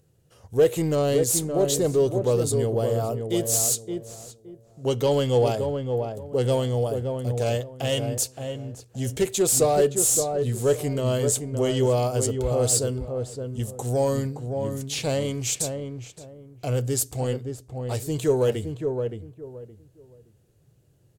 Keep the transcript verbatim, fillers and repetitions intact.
Recognize, Recognize watch the Umbilical watch Brothers the on your way out. Your it's, way out. it's we're going away. We're going away. We're going away. We're going okay? away. Okay, and and you've picked your sides. Your sides you've recognized, recognized where you are as a person. person. You've grown. grown you've changed. changed. And at this point, at this point, I think you're ready. I think you're ready.